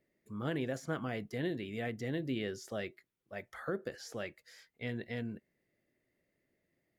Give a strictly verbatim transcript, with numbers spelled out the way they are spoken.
money. That's not my identity. The identity is like, like purpose, like, and, and